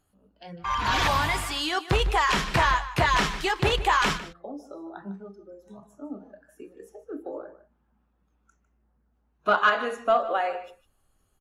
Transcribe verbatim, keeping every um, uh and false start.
And I wanna see you peacock, cock, cock, you peacock. Also, I know to birth more soon. I can see what it's happened for. But I just felt like